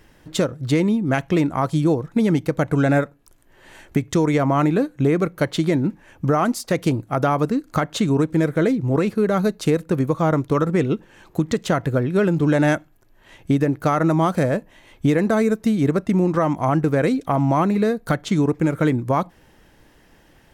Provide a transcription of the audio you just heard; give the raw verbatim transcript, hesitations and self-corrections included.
அமைச்சர் ஜெனி மேக்லின் ஆகியோர் நியமிக்கப்பட்டுள்ளனர். விக்டோரியா மாநில லேபர் கட்சியின் பிரான்ச் டெக்கிங், அதாவது கட்சி உறுப்பினர்களை முறைகேடாக சேர்த்த விவகாரம் தொடர்பில் குற்றச்சாட்டுகள் எழுந்துள்ளன. இதன் காரணமாக இரண்டாயிரத்தி இருபத்தி மூன்றாம் ஆண்டு வரை அம்மாநில கட்சி உறுப்பினர்களின் வாக்கு